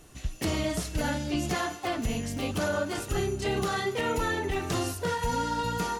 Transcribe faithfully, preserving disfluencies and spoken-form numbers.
This fluffy stuff that makes me glow, this winter wonder, wonderful stuff.